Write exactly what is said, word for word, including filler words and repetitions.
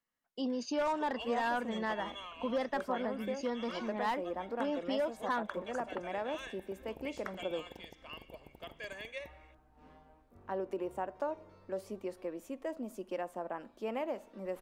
Inició una retirada ordenada, cubierta por la división de General Greenfield Hancock. De la primera vez que hiciste clic en un producto. Al utilizar Tor, los sitios que visites ni siquiera sabrán quién eres ni de